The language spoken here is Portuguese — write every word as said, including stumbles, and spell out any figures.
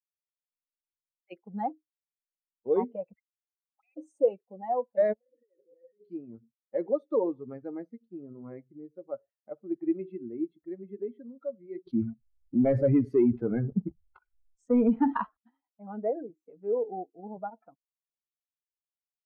Seco, né? Oi? Aqui é que mais seco, né, o É, peixe. é sequinho. É gostoso, mas é mais sequinho, não é que nem você fala. Aí eu falei, creme de leite. Creme de leite eu nunca vi aqui, nessa receita, né? Sim, é uma delícia, viu, o o rubacão.